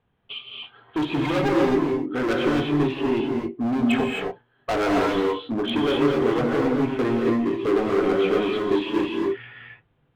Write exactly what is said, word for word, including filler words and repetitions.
Pues si yo hago relación especie-nicho para los murciélagos, me va a ser muy diferente que si hago una relación especie